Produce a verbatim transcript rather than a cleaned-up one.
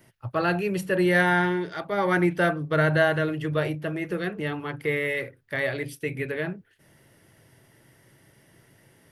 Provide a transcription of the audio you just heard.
Apalagi misteri yang apa wanita berada dalam jubah hitam itu kan, yang make kayak lipstick gitu kan.